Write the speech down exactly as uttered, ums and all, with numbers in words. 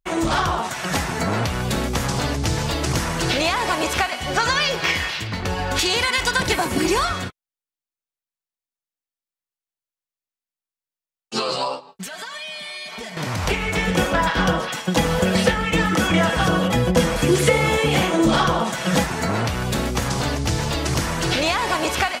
似合うが見つかるゾゾインク。ヒールで届けば無料。ゾゾゾゾインク。